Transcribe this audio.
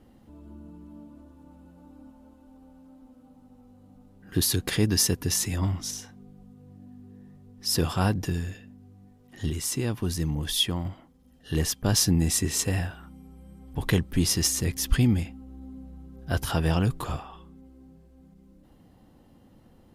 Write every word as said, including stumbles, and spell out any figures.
Le secret de cette séance sera de laisser à vos émotions l'espace nécessaire pour qu'elles puissent s'exprimer à travers le corps.